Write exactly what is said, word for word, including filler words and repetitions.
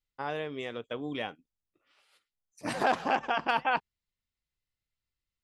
Madre mía, lo está googleando.